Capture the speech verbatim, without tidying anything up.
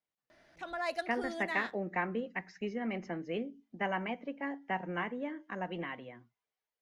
Cal destacar un canvi exquisidament senzill de la mètrica ternària a la binària.